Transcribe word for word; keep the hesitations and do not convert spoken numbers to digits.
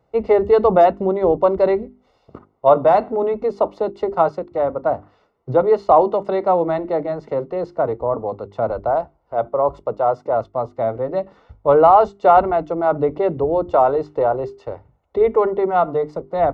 खेलती है तो बैत मुनि ओपन करेगी। और बैत मुनि की सबसे अच्छी खासियत क्या है पता है, जब ये साउथ अफ्रीका वुमेन के अगेंस्ट खेलते हैं इसका रिकॉर्ड बहुत अच्छा रहता है, अप्रॉक्स पचास के आसपास का एवरेज है। और लास्ट चार मैचों में आप देखिए दो चालीस, तैयालीस, छह। टी ट्वेंटी में आप देख सकते हैं